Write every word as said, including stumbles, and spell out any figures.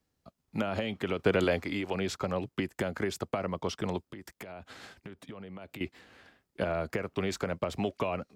nämä henkilöt edelleenkin, Iivo Niskanen on ollut pitkään, Krista Pärmäkoski on ollut pitkään, nyt Joni Mäki, Kerttu Niskanen pääsi mukaan.